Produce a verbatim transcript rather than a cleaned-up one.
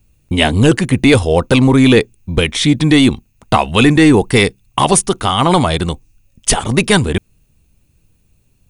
ഞങ്ങൾക്ക് കിട്ടിയ ഹോട്ടൽ മുറിയിലെ ബെഡ്ഷീറ്റിന്റെയും ടവലിന്റെയും ഒക്കെ അവസ്ഥ കാണണമായിരുന്നു. ഛർദ്ദിക്കാൻ വരും.